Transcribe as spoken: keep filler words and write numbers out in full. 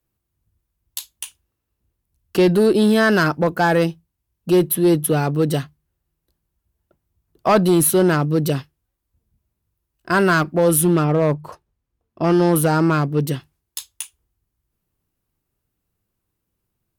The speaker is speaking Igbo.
Kedu ihe a na-akpọkarị Gateway to Abuja? Ọ dị nso n'Abuja. A na-akpọ Zuma Rock ọnụ ụzọ ámá Abuja.